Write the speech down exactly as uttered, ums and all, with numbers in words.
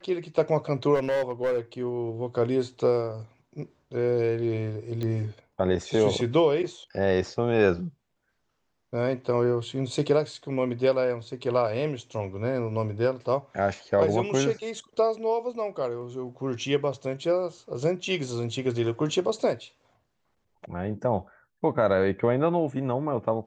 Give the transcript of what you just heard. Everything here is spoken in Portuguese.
aquele que tá com a cantora nova agora, que o vocalista é, ele, ele se Faleceu. suicidou, é isso? É isso mesmo. É, então, eu não sei que lá, que o nome dela é, não sei que lá, Armstrong, né? O nome dela e tal. Acho que é Mas eu alguma não coisa. cheguei a escutar as novas, não, cara. Eu, eu curtia bastante as, as antigas, as antigas dele. Eu curtia bastante. Ah, então. Pô, cara, é que eu ainda não ouvi, não, mas eu tava